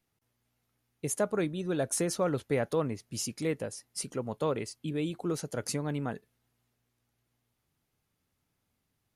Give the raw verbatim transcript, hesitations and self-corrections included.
Está prohibido el acceso a los peatones, bicicletas, ciclomotores y vehículos a tracción animal.